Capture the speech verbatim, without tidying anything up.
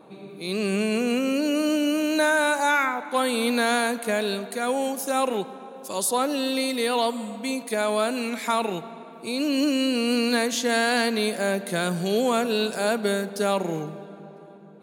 إنا أعطيناك الكوثر فصل لربك وانحر إن شانئك هو الأبتر.